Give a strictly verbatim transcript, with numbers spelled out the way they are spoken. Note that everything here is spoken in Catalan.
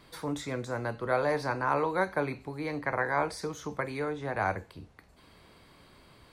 funcions de naturalesa anàloga que li pugui encarregar el seu superior jeràrquic.